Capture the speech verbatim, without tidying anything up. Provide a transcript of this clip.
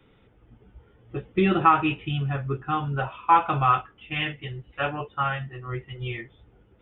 The field hockey team have become the Hockomock champions several times in recent years.